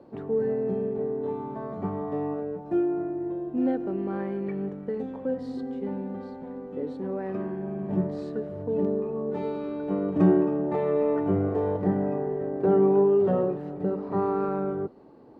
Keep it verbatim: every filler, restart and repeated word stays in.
Never mind their questions, there's no answer for. The role of the heart.